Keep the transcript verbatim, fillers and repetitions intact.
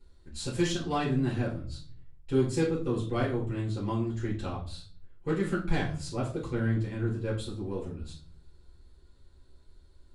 sufficient light in the heavens to exhibit those bright openings among the treetops, where different paths left the clearing to enter the depths of the wilderness.